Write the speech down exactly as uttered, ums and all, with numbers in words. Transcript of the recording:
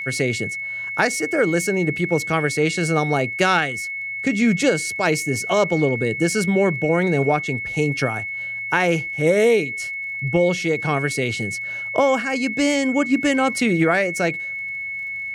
conversations. I sit there listening to people's conversations and I'm like, guys, could you just spice this up a little bit? This is more boring than watching paint dry. I hate bullshit conversations. Oh, how you been? What you been up to? You right? It's like,